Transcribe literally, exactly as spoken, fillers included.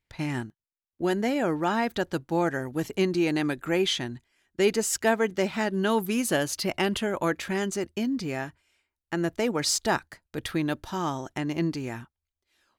Pan. When they arrived at the border with Indian immigration, they discovered they had no visas to enter or transit India and that they were stuck between Nepal and India.